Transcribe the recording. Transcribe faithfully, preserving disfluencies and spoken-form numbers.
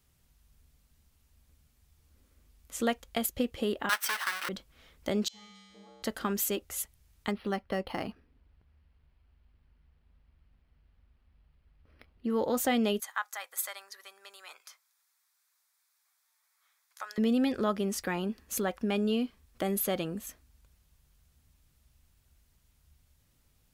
Select S P P R two hundred, then change to COM six and select OK. You will also need to update the settings within Minimint. From the Minimint login screen, select Menu, then Settings.